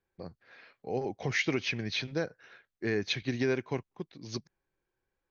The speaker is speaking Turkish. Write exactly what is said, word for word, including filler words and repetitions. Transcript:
Lan. O koştur o çimin içinde. E, çekirgeleri korkut.